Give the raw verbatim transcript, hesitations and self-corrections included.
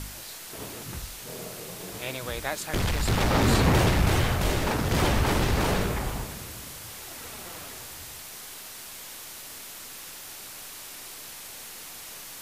Anyway, that's how this goes.